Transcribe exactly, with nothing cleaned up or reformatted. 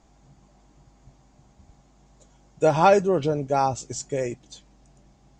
The hydrogen gas escaped.